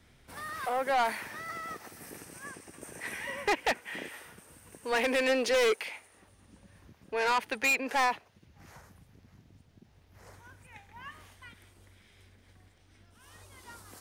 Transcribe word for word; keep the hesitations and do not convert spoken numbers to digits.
Oh god. Landon and Jake went off the beaten path.